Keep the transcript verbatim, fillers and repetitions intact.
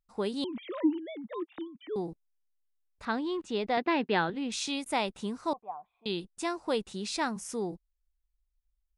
回应。唐英杰的代表律师在庭后表示，将会提上诉。